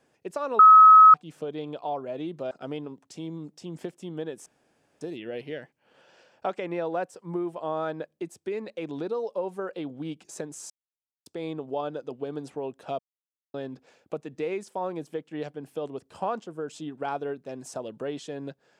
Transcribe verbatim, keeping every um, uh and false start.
it's on a rocky footing already, but I mean, team team fifteen minutes city right here. Okay, Neil, let's move on. It's been a little over a week since Spain won the Women's World Cup, but the days following its victory have been filled with controversy rather than celebration.